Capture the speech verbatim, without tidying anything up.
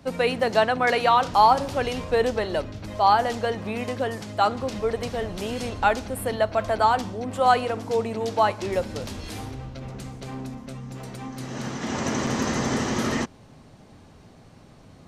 பெய்த கனமழையால் ஆறுகளில் பெருவெள்ளம், பாலங்கள், வீடுகள், தங்கும் விடுதிகள் நீரில் அடித்து செல்லப்பட்டதால் மூன்றாயிரம் கோடி ரூபாய் இழப்பு.